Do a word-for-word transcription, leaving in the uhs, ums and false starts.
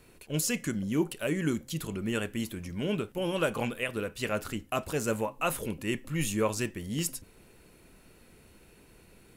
On sait que Mihawk a eu le titre de meilleur épéiste du monde pendant la grande ère de la piraterie, après avoir affronté plusieurs épéistes